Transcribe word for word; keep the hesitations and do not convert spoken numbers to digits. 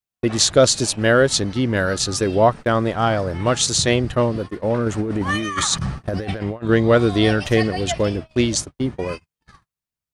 They discussed its merits and demerits as they walked down the aisle in much the same tone that the owners would have used had they been wondering whether the entertainment was going to please the people or